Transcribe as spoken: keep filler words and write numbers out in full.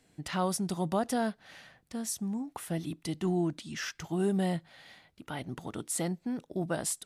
Tausend Roboter, das Moog-verliebte Duo, die Ströme, die beiden Produzenten Oberst